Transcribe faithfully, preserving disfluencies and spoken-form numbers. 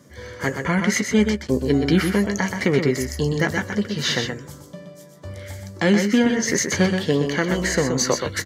and participating in different activities in the application. S B R S is taking coming soon, so